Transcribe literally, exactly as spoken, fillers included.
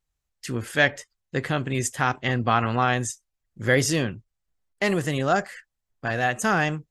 to affect the company's top and bottom lines very soon. And with any luck, by that time,